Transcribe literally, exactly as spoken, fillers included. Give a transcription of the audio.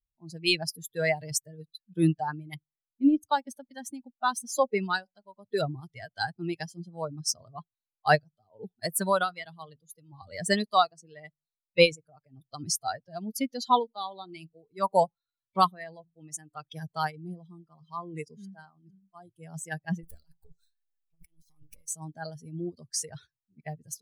on se viivästystyöjärjestelyt, ryntääminen, niin niitä kaikesta pitäisi niin kuin päästä sopimaan, jotta koko työmaa tietää, että no mikä on se voimassa oleva aikataulu. Että se voidaan viedä hallitusti maaliin. Ja se nyt on aika silleen basic rakennuttamistaitoja. Mutta sitten jos halutaan olla niin kuin joko rahojen loppumisen takia tai meillä on hankala hallitus, mm. tämä on vaikea asia käsitellä, kun hankkeissa on tällaisia muutoksia, mikä ei pitäisi